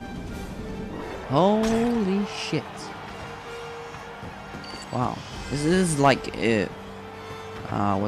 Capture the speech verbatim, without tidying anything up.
Holy shit. Wow. This is like it. Uh,